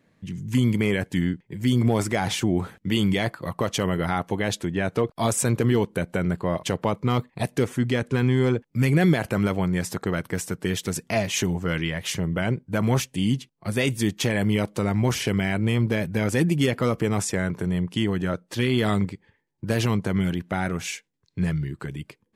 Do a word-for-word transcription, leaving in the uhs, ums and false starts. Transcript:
wing méretű, wing mozgású wingek, a kacsa meg a hápogás, tudjátok, azt szerintem jót tett ennek a csapatnak. Ettől függetlenül még nem mertem levonni ezt a következtetést az első overreactionben, de most így, az egyzőcsere miatt talán most sem merném, de, de az eddigiek alapján azt jelenteném ki, hogy a Trae Young, Dejounte Murray páros nem működik.